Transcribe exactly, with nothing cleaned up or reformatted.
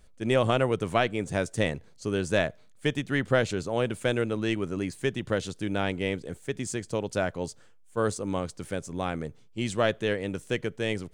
Danielle Hunter with the Vikings has ten. So there's that. fifty-three pressures, only defender in the league with at least fifty pressures through nine games, and fifty-six total tackles, first amongst defensive linemen. He's right there in the thick of things. Of